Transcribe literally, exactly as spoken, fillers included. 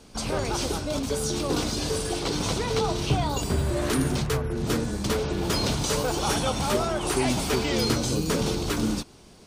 Turret has been destroyed. Triple kill. I know power. Execute.